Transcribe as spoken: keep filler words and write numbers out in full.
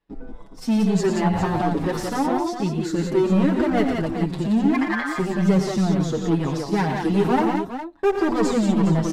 Si vous aimez apprendre le persan, si vous souhaitez mieux connaître la culture, la civilisation de ce pays ancien et qui l'Iran, vous pourrez suivre la